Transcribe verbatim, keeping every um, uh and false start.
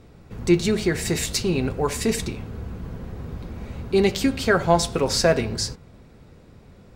Did you hear fifteen or fifty? In acute care hospital settings,